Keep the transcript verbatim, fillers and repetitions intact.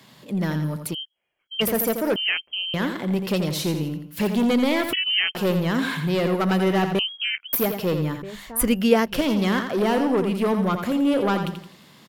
na noti. Pesa cia bũrũri ni Kenya shilling. Bengi nene ya Kenya ni yarũgamagĩrĩra mbeca cia Kenya. Ciringi ya Kenya yarugũririo mwaka-inĩ wa